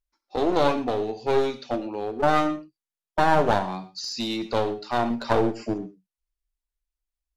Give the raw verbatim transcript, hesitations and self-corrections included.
好耐無去銅鑼灣巴華士道探舅父